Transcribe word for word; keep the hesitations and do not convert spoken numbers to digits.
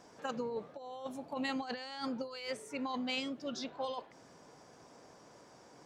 do povo comemorando esse momento de colocar